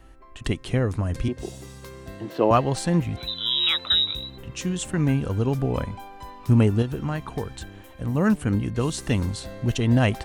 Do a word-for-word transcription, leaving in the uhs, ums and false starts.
to take care of my people. And so I will send you to choose for me a little boy who may live at my court and learn from you those things which a knight